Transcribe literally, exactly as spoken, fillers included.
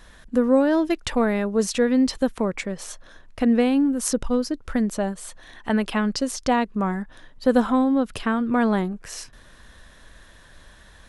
The Royal Victoria was driven to the fortress, conveying the supposed princess and the Countess Dagmar to the home of Count Marlanx.